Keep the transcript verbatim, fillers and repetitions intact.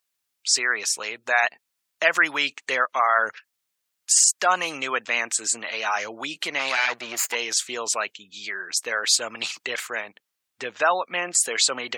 seriously that every week there are stunning new advances in A I. A week in A I these days feels like years. There are so many different developments. There's so many different